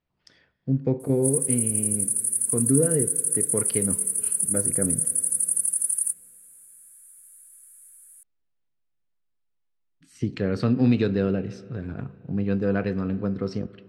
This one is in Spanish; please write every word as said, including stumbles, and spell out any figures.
Un poco eh, con duda de, de por qué no, básicamente. Sí, claro, son un millón de dólares. O sea, un millón de dólares no lo encuentro siempre.